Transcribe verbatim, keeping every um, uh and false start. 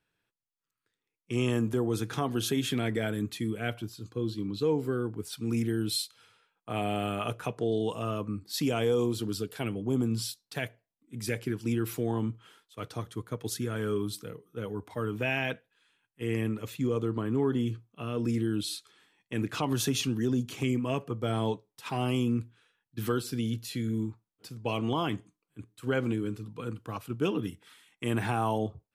And there was a conversation I got into after the symposium was over with some leaders, uh, a couple um, C I Os. There was a kind of a women's tech executive leader forum. So I talked to a couple C I Os that, that were part of that and a few other minority uh, leaders. And the conversation really came up about tying diversity to, to the bottom line and to revenue and to, the, and to profitability, and how